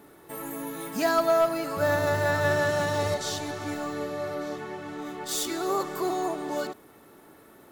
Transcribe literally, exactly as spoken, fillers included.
Yahweh, we worship you. Shukumbo